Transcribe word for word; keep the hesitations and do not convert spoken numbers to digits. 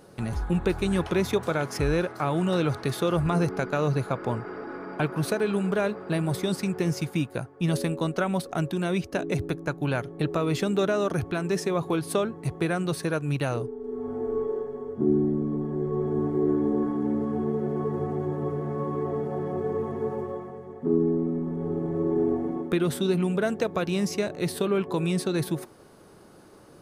un pequeño precio para acceder a uno de los tesoros más destacados de Japón. Al cruzar el umbral, la emoción se intensifica y nos encontramos ante una vista espectacular. El pabellón dorado resplandece bajo el sol, esperando ser admirado. Pero su deslumbrante apariencia es solo el comienzo de su